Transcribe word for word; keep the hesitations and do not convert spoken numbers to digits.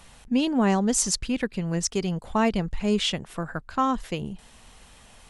Meanwhile, Missus Peterkin was getting quite impatient for her coffee.